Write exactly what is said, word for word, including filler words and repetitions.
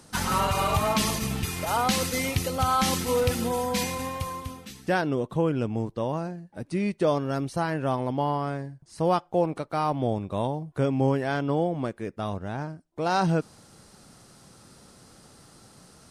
cha nụ khôi là mù tối chứ tròn làm sai rong là môi xóa con ca cao mồn có cơ môi a nô mày cười tàu ra lá hực